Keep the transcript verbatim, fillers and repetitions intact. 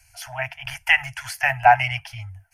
zuek egiten dituzten lanerekin.